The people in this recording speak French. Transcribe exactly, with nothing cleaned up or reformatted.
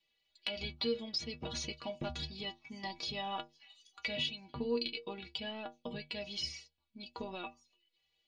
Elle est devancée par ses compatriotes Nadia Tkachenko et Olga Rukavishnikova.